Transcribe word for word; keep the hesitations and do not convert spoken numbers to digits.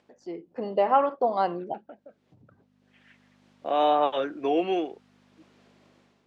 그치. 근데 하루 동안이야. 아 너무